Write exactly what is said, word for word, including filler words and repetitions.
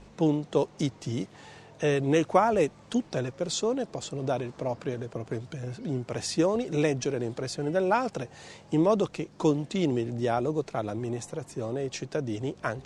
punto it, eh, nel quale tutte le persone possono dare il proprio, le proprie impressioni, leggere le impressioni dell'altre, in modo che continui il dialogo tra l'amministrazione e i cittadini anche